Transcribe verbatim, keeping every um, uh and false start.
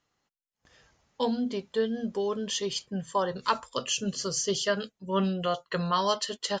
Um die dünnen Bodenschichten vor dem Abrutschen zu sichern, wurden dort gemauerte